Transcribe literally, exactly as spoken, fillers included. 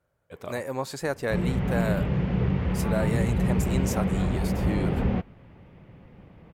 Nej, jag måste säga att jag är lite sådär, jag är inte hemskt insatt i just hur